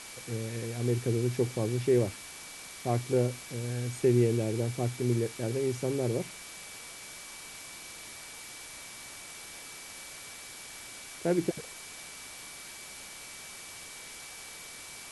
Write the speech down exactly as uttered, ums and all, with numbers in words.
E, Amerika'da da çok fazla şey var. Farklı e, seviyelerden, farklı milletlerden insanlar var. Tabii tabii.